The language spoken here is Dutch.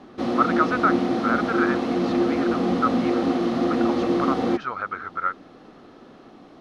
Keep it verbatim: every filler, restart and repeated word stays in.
Maar de Gazetta ging verder en insinueerde ook dat hij het als een paraplu zou hebben gebruikt.